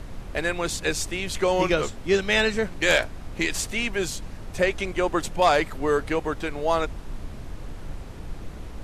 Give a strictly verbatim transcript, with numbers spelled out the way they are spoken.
And then was, as Steve's going, he goes, "You the manager?" Yeah. He, Steve is taking Gilbert's bike where Gilbert didn't want it